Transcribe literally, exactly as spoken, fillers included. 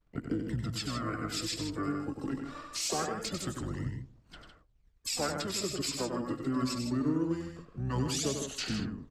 It, it can deteriorate your system very quickly. Scientifically, scientists have discovered that there is literally no substitute